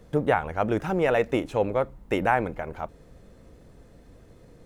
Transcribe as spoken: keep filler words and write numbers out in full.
ทุกอย่างเลยครับหรือถ้ามีอะไรติชมก็ติได้เหมือนกันครับ